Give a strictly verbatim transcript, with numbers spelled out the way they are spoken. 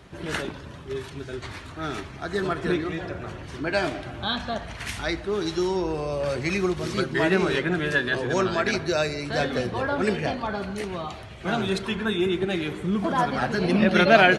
ಹಾಂ ಅದೇನು ಮಾಡ್ತೀರಾ ನೀವು ಮೇಡಮ್? ಹಾಂ ಸರ್ ಆಯಿತು. ಇದು ಹಿಳಿಗಳು ಬಂದು ಹೋಲ್ ಮಾಡಿ ಇದು ಇದಾಗ್ತಾ ಇದೆ. ಒಂದು ನಿಮಿಷ. ಎಷ್ಟು ಈಗ ಈಗ ಫುಲ್ ಅದು ನಿಮ್ಮ